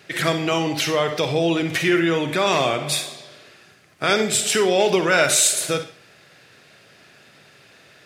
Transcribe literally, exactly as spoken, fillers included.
become known throughout the whole imperial guard and to all the rest that